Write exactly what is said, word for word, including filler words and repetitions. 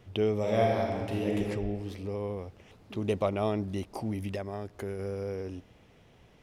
devrait monter à quelque chose, là, tout dépendant des coûts, évidemment, que